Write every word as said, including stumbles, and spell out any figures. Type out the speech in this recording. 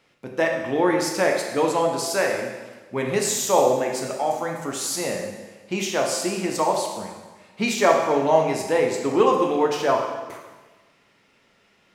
But that glorious text goes on to say, when his soul makes an offering for sin, he shall see his offspring. He shall prolong his days. The will of the Lord shall